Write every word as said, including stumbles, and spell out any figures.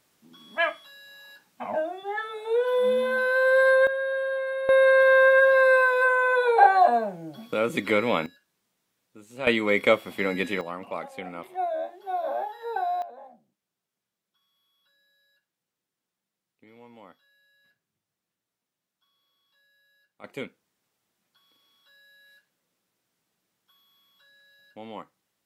That was a good one. This is how you wake up if you don't get to your alarm clock soon enough. Give me one more. Actun. One more.